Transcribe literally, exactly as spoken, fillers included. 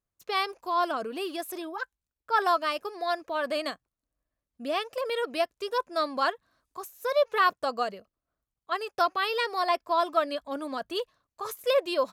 Spam कलहरूले यसरी वाक्क लगाएको मन पर्दैन। ब्याङ्कले मेरो व्यक्तिगत नम्बर कसरी प्राप्त गऱ्यो अनि तपाईँलाई मलाई कल गर्ने अनुमति कसले दियो?